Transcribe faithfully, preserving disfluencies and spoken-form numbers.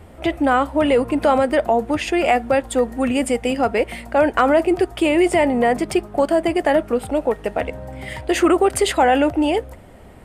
না হলেও কিন্তু আমাদের অবশ্যই একবার চোখ বুলিয়ে যেতেই হবে, কারণ আমরা কিন্তু কেউই জানি না যে ঠিক কোথা থেকে তারা প্রশ্ন করতে পারে। তো শুরু করছি সরালোপ নিয়ে।